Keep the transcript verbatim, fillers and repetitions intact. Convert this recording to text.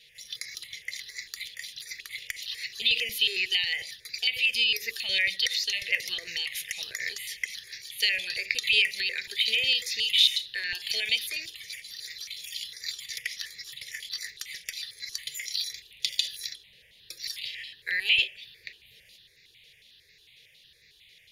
And you can see that if you do use a colored dish soap, it will mix colors. So it could be a great opportunity to teach uh, color mixing. Alright.